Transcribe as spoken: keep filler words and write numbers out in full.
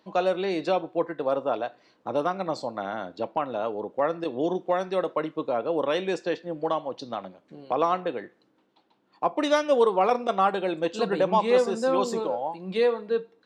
கலர்லேயே ஹிஜாப் போட்டுட்டு வருதால அதை தாங்க நான் சொன்னேன். ஜப்பானில் ஒரு குழந்தை ஒரு குழந்தையோட படிப்புக்காக ஒரு ரயில்வே ஸ்டேஷனையும் மூடாமல் வச்சுருந்தானுங்க பல ஆண்டுகள். அப்படிதாங்க ஒரு வளர்ந்த நாடுகள் மெச்சூர்டு டெமோக்ரஸிஸ் யோசிக்கும். இங்கே வந்து